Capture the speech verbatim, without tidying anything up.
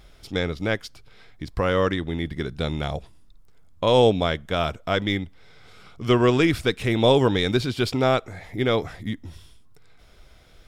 This man is next. He's priority. We need to get it done now. Oh, my God. I mean, the relief that came over me, and this is just not, you know, you,